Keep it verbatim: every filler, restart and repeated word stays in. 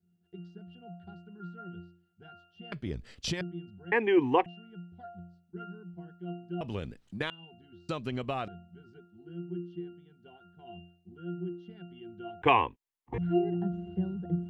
Exceptional customer service. That's Champion. Champion's brand new luxury apartments. River Park of Dublin. Now do something about it. Visit live with champion dot com. live with champion dot com. Tired of stills and